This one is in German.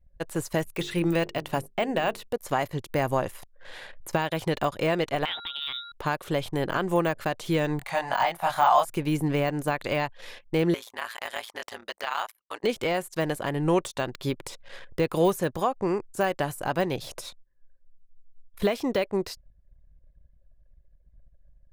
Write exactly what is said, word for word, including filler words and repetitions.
Gesetzes festgeschrieben wird, etwas ändert, bezweifelt Bärwolf. Zwar rechnet auch er mit Erleichterungen. Parkflächen in Anwohnerquartieren können einfacher ausgewiesen werden, sagt er, nämlich nach errechnetem Bedarf und nicht erst, wenn es einen Notstand gibt. Der große Brocken sei das aber nicht. Flächendeckend